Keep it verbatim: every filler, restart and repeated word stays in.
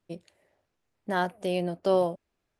なっていうのと、